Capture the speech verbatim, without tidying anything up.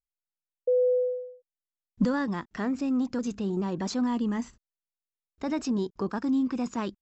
ドアが完全に閉じていない場所があります。直ちにご確認ください。